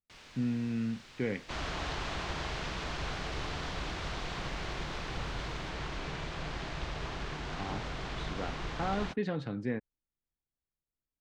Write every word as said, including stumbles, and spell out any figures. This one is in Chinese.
嗯，对。啊，是吧？它非常常见。